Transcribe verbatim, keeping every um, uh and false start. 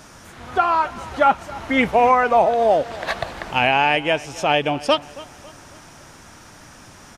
Stops just before the hole. I, I guess it's I don't suck.